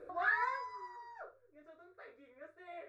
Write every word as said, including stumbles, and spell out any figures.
ว้าวงั้นจะต้องแต่งหญิงนะสิ